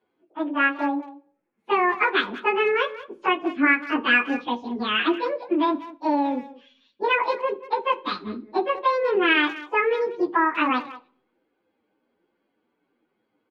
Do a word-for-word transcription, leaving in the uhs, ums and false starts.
Exactly. So, okay, so then let's start to talk about nutrition here. I think this is, you know, it's a, it's a thing. It's a thing in that so many people are like,